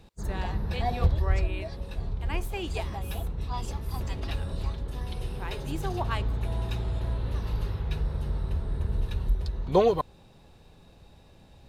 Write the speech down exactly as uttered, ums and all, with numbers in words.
in your brain, and I say yes and no. Right? These are what I call. 너무